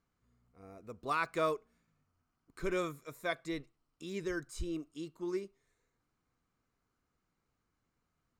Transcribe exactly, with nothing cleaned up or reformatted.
Uh, the blackout could have affected either team equally.